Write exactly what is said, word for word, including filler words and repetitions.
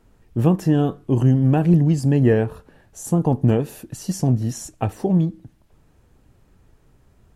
vingt et un rue Marie-Louise Meyer, cinquante-neuf, six cent dix à Fourmies